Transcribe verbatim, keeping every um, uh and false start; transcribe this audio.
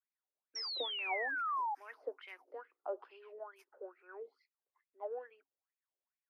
Mister Noun, my subjective, occasionally pronounced, normally